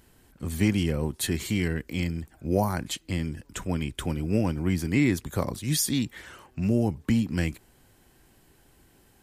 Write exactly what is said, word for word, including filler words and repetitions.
video to hear and watch in twenty twenty-one. The reason is because you see more beat makers